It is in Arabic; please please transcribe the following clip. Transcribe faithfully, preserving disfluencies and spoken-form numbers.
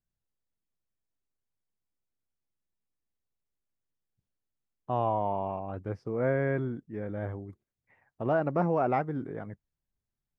اه ده سؤال يا لهوي. والله انا بهوى العاب ال... يعني